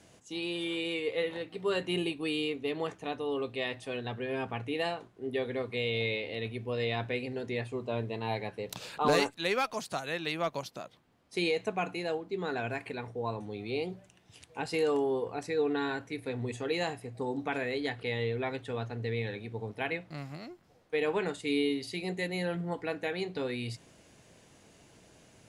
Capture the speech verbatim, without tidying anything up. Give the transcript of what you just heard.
Si el equipo de Team Liquid demuestra todo lo que ha hecho en la primera partida, yo creo que el equipo de Apex no tiene absolutamente nada que hacer. Ahora, le, le iba a costar, ¿eh? Le iba a costar. Sí, esta partida última la verdad es que la han jugado muy bien. Ha sido, ha sido unas teamfights muy sólidas, excepto un par de ellas que lo han hecho bastante bien el equipo contrario. Uh-huh. Pero bueno, si siguen teniendo el mismo planteamiento y